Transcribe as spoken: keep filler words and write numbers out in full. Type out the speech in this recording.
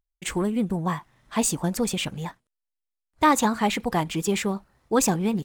除了运动外，还喜欢做些什么呀？大强还是不敢直接说，我想约你